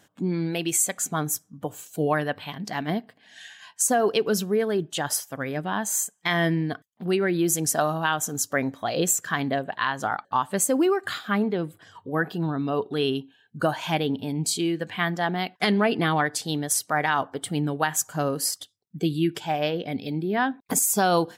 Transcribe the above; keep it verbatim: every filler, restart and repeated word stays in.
maybe six months before the pandemic. So it was really just three of us. And we were using Soho House and Spring Place kind of as our office. So we were kind of working remotely go heading into the pandemic. And right now our team is spread out between the West Coast, the U K, and India. So